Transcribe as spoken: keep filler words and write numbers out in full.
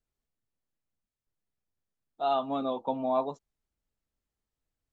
Ah, bueno, como hago